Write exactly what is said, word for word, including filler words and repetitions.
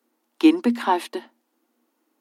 Genbekræfte.